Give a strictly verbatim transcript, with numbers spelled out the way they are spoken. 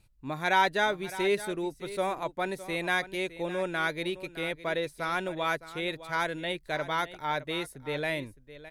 महाराजा विशेष रूपसँ अपन सेनाके कोनो नागरिककेँ परेसान वा छेड़छाड़ नहि करबाक आदेश देलनि।